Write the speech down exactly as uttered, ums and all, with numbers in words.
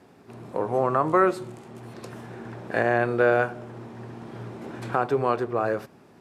or whole numbers, and uh, how to multiply